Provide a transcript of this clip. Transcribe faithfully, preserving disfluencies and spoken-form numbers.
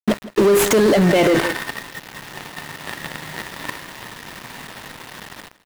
was still embedded.